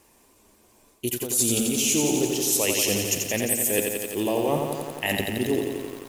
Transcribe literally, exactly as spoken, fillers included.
It was the initial legislation to benefit lower and middle